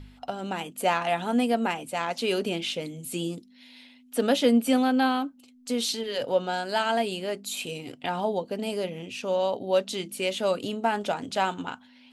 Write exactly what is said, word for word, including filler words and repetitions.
呃买家，然后那个买家就有点神经，怎么神经了呢？就是我们拉了一个群，然后我跟那个人说，我只接受英镑转账嘛，